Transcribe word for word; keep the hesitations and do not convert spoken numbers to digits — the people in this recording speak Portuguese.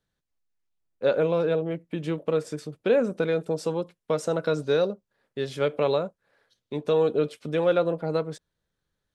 É- Ela, ela me pediu pra ser surpresa, tá ligado? Então eu só vou tipo, passar na casa dela e a gente vai pra lá. Então eu, tipo, dei uma olhada no cardápio